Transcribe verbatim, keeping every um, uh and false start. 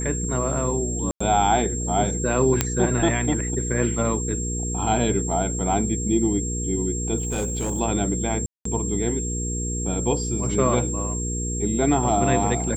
فرحتنا بقى و... لا، عارف عارف. ولسه أول سنة يعني الاحتفال بقى وكده. عارف عارف، انا عندي اتنين والت- والتالتة ان شاء الله هنعمل لها برضه جامد. فبص ما باذن شاء الله، الله اللي انا ربنا يبارك ه... لك.